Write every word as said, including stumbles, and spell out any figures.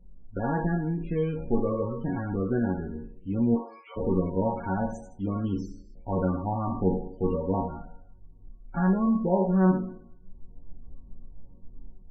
بعدم این که خودآگاهی که اندازه نداره، یه موقع خودآگاه هست یا نیست، آدم ها هم خودآگاه هست. الان باز هم